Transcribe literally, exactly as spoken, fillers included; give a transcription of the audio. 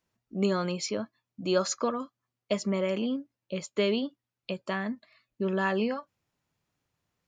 Dionisio, Dioscoro, Esmeralín, Estebi, Etán, Eulalio,